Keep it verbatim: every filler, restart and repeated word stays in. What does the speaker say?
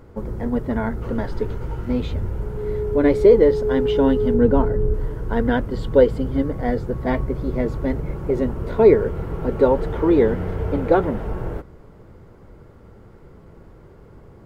and within our domestic nation. When I say this, I'm showing him regard. I'm not displacing him as the fact that he has spent his entire adult career in government.